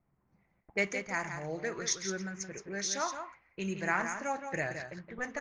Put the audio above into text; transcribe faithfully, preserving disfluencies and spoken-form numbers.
Dit het herhaalde oorstromings veroorsaak en die Brandstraatbrug in